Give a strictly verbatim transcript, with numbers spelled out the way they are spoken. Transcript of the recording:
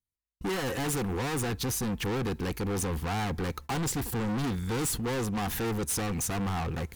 Yeah, as it was, I just enjoyed it. Like, it was a vibe. Like, honestly, for me, this was my favorite song somehow. Like,